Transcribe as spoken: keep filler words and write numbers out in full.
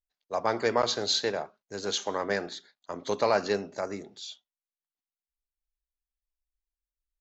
La van cremar sencera, des dels fonaments, amb tota la gent a dins.